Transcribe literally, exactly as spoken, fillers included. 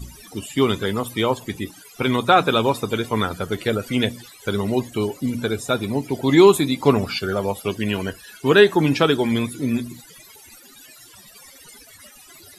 discussione tra i nostri ospiti, prenotate la vostra telefonata, perché alla fine saremo molto interessati, molto curiosi di conoscere la vostra opinione. Vorrei cominciare con un...